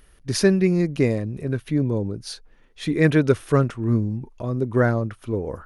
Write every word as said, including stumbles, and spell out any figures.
Descending again in a few moments, she entered the front room on the ground floor.